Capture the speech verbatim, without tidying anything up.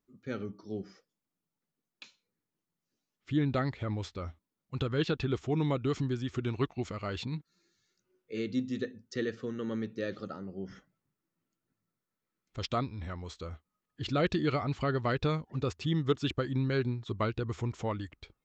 per Rückruf. Vielen Dank, Herr Muster. Unter welcher Telefonnummer dürfen wir Sie für den Rückruf erreichen? Äh, die, die Telefonnummer, mit der ich gerade anrufe. Verstanden, Herr Muster. Ich leite Ihre Anfrage weiter und das Team wird sich bei Ihnen melden, sobald der Befund vorliegt.